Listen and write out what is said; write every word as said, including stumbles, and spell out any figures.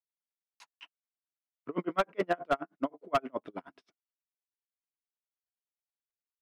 Rombe mag Kenyatta nokwal Northlands.